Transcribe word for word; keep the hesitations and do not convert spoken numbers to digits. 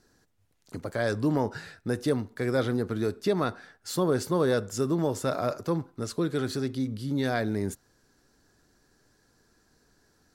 И пока я думал над тем, когда же мне придет тема, снова и снова я задумался о том, насколько же все-таки гениальный инструмент.